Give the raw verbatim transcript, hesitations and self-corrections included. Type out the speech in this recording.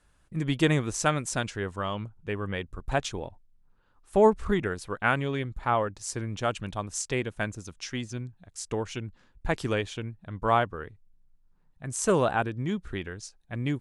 In the beginning of the seventh century of Rome, they were made perpetual. Four praetors were annually empowered to sit in judgment on the state offenses of treason, extortion, peculation, and bribery. And Sylla added new praetors and new